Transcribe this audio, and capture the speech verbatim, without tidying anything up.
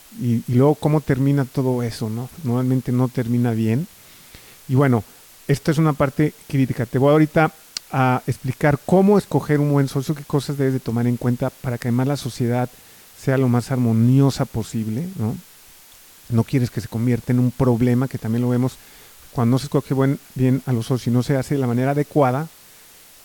Y, y luego cómo termina todo eso, ¿no? Normalmente no termina bien. Y bueno, esta es una parte crítica. Te voy ahorita a explicar cómo escoger un buen socio, qué cosas debes de tomar en cuenta para que además la sociedad sea lo más armoniosa posible, ¿no? No quieres que se convierta en un problema, que también lo vemos cuando no se escoge buen, bien a los socios y no se hace de la manera adecuada,